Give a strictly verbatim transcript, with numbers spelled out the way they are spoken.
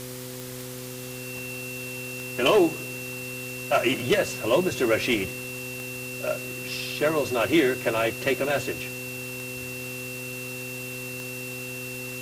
Hello? Uh, yes, hello, Mister Rashid. Uh, Cheryl's not here. Can I take a message?